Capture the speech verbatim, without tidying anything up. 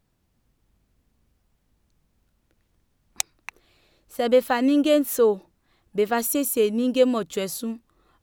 Sɛ ɓefwa ningén so ɓefwa siesiei ningén mo ocwɛsúm